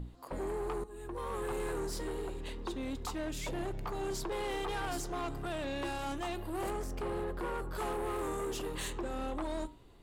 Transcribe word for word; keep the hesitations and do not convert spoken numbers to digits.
Kuj moje łzy, życie szybko zmienia smak wylany, głos kilka kałuży dało